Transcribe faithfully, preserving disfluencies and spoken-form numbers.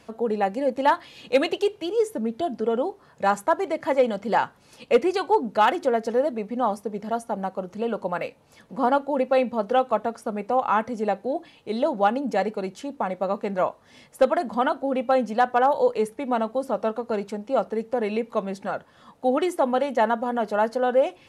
कोड़ी लगी रही एमतीक तीस मीटर दूर रास्ता भी देखा जाई नथिला। एथिजोगु गाड़ी चलाचल में विभिन्न असुविधार सामना करुथिले लोकमाने। घन कुहुड़ी पई भद्रक कटक समेत आठ जिला को येलो वार्निंग जारी करिछि पाणीपाग केन्द्र। सेपटे घन कुहुड़ी पई जिलापाल और एसपी मानकु सतर्क करिसेंति अतिरिक्त रिलीफ कमिशनर। कुहुड़ी समय जानवाहन चलाचल में